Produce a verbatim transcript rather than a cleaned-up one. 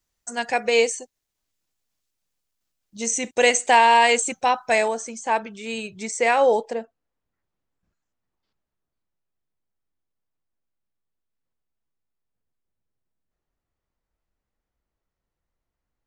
na cabeça de se prestar esse papel, assim, sabe? De, de ser a outra.